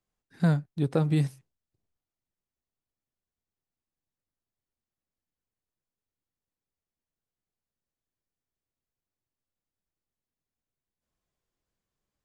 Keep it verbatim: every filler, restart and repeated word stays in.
Ja, yo también.